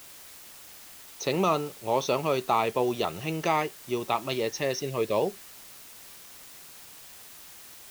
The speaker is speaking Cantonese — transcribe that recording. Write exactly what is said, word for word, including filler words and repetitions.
請問我想去大埔仁興街，要搭乜嘢車先去到？